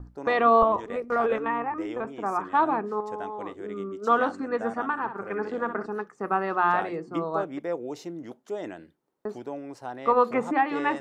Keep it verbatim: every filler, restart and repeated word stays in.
pero mi problema era mientras trabajaba, no, no los fines de semana, porque no soy una persona que se va de bares o... Como que sí hay una